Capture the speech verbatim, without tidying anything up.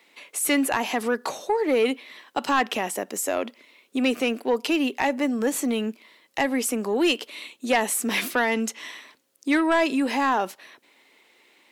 since I have recorded a podcast episode. You may think, well, Katie, I've been listening every single week. Yes, my friend, you're right, you have.